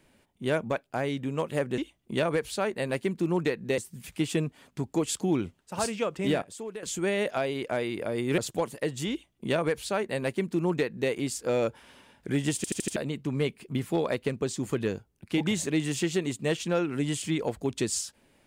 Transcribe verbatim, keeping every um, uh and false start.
Yeah, but I do not have the yeah website, and I came to know that there's certification to coach school. So how did you obtain yeah, that? Yeah, so that's where I I I read Sports S G yeah website, and I came to know that there is a registration I need to make before I can pursue further. Okay, okay. This registration is National Registry of Coaches.